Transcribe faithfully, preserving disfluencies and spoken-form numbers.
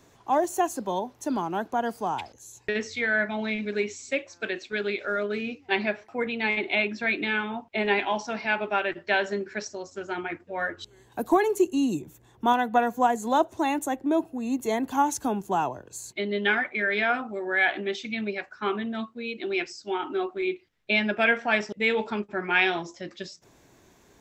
are accessible to monarch butterflies. This year I've only released six, but it's really early. I have forty-nine eggs right now, and I also have about a dozen chrysalises on my porch. According to Eve, monarch butterflies love plants like milkweeds and coscomb flowers. And in our area where we're at in Michigan, we have common milkweed and we have swamp milkweed. And the butterflies, they will come for miles to just